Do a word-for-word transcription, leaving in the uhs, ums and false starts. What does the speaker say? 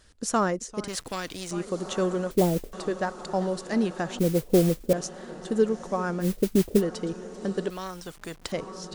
Besides, it is quite easy for the children of light to adapt almost any fashionable form of dress to the requirements of utility and the demands of good taste.